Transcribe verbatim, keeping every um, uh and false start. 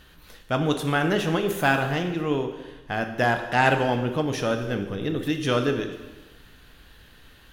و مطمئنا شما این فرهنگ رو در غرب آمریکا مشاهده نمی‌کنید. یه نکته جالبه،